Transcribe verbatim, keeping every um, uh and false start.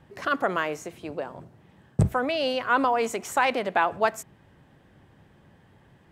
compromise, if you will. For me, I'm always excited about what's